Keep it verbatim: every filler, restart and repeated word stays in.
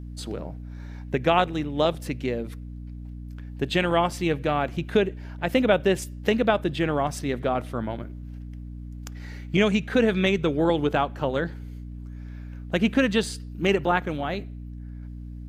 will. The godly love to give. The generosity of God. He could, I think about this, think about the generosity of God for a moment. You know, he could have made the world without color. Like he could have just made it black and white.